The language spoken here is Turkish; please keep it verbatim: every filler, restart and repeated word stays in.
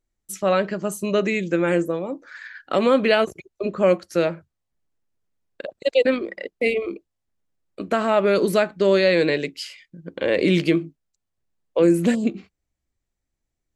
falan kafasında değildim her zaman. Ama biraz gözüm korktu. Benim şeyim daha böyle uzak doğuya yönelik e, ilgim. O yüzden